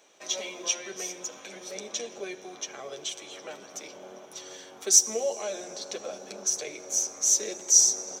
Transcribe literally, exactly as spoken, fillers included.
Change remains a major global challenge for humanity. For small island developing states, S I Ds